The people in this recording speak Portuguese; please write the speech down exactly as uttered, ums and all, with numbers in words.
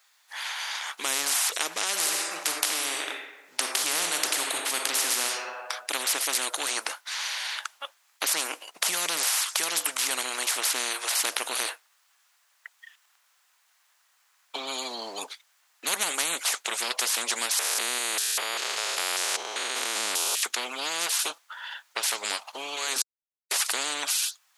Mas a base do que, do que é, né, do que o corpo vai precisar para você fazer uma corrida. Assim, que horas, que horas do dia normalmente você, você sai para correr? Hum, normalmente, por volta assim de umas seis, tipo almoço, faço alguma coisa, descanso,